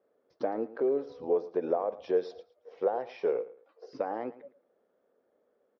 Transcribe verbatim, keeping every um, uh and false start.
Tankers was the largest. "Flasher" sank